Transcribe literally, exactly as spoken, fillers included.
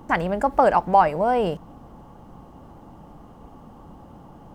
สถานีมันก็เปิดออกบ่อยเว้ย